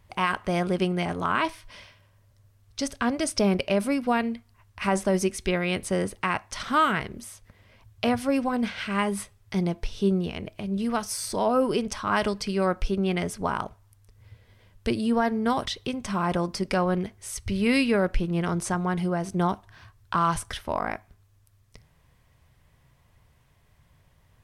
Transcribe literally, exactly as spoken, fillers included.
out there living their life, just understand everyone has those experiences at times. Everyone has an opinion, and you are so entitled to your opinion as well. But you are not entitled to go and spew your opinion on someone who has not asked for it.